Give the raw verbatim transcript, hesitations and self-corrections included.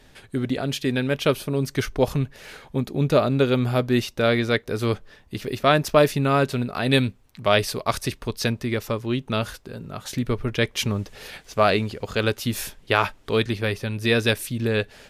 über die anstehenden Matchups von uns gesprochen und unter anderem habe ich da gesagt, also ich, ich war in zwei Finals und in einem war ich so achtzig-prozentiger Favorit nach, nach Sleeper Projection und es war eigentlich auch relativ, ja, deutlich, weil ich dann sehr, sehr viele